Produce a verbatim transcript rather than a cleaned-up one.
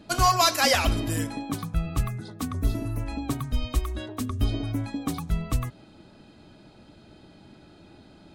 onye ọrụ aka ya abụta ego